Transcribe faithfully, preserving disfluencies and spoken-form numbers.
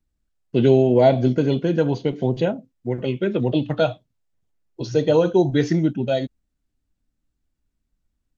तो जो वायर जलते जलते जब उस पे पहुंचा बोतल पे, तो बोतल फटा। उससे क्या हुआ कि वो बेसिन भी टूटा।